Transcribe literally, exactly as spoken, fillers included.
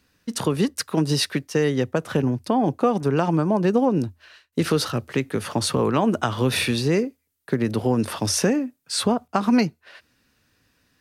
Trop vite qu'on discutait il n'y a pas très longtemps encore de l'armement des drones. Il faut se rappeler que François Hollande a refusé que les drones français soient armés.